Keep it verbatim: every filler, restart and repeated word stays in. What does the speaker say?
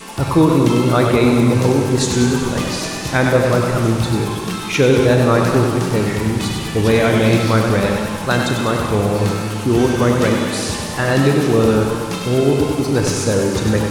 Accordingly I gave him the whole history of the place, and of my coming to it, showed them my fortifications, the way I made my bread, planted my corn, cured my grapes, and in a word, all that was necessary to make